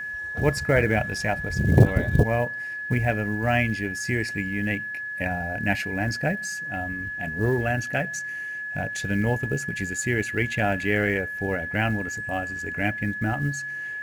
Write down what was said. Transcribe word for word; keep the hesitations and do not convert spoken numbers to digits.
What's great about the southwest of Victoria? Well, we have a range of seriously unique uh, natural landscapes um, and rural landscapes. Uh, to the north of us, which is a serious recharge area for our groundwater supplies, is the Grampians Mountains.